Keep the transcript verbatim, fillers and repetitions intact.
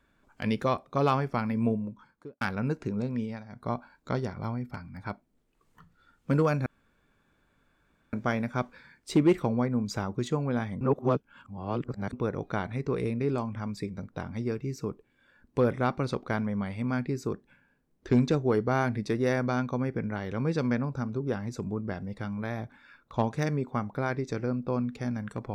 อันนี้ก็ก็เล่าให้ฟังในมุมคืออ่านแล้วนึกถึงเรื่องนี้นะครับก็ก็อยากเล่าให้ฟังนะครับมาดูอันถัดไปนะครับชีวิตของวัยหนุ่มสาวคือช่วงเวลาแห่งนกวัดอ๋อนะเปิดโอกาสให้ตัวเองได้ลองทำสิ่งต่างๆให้เยอะที่สุดเปิดรับประสบการณ์ใหม่ๆให้มากที่สุดถึงจะห่วยบ้างถึงจะแย่บ้างก็ไม่เป็นไรเราไม่จำเป็นต้องทำทุกอย่างให้สมบูรณ์แบบในครั้งแรกขอแค่มีความกล้าที่จะเริ่มต้นแค่นั้นก็พอ